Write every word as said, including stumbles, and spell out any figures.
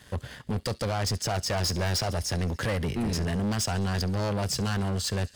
Mutta totta kai sit sä oot siellä sit saatat sen niinku krediitin mm. silleen, no mä sain naisen, voi olla, että se nainen on ollut silleen, että